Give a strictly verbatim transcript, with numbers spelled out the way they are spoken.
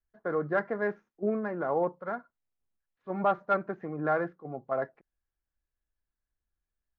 pero ya que ves una y la otra, son bastante similares como para que